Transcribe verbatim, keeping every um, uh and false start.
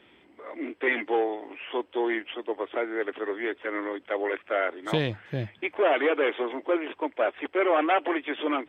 un tempo sotto i sottopassaggi delle ferrovie c'erano i tavolettari, no? Sì, sì. I quali adesso sono quasi scomparsi, però a Napoli ci sono